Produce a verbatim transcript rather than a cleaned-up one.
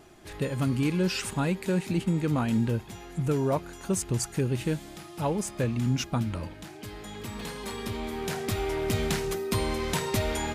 der evangelisch-freikirchlichen Gemeinde The Rock Christuskirche aus Berlin-Spandau.